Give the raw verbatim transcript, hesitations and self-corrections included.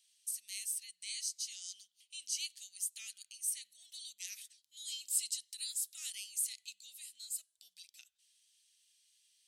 O semestre deste ano indica o Estado em segundo lugar no Índice de Transparência e Governança Pública.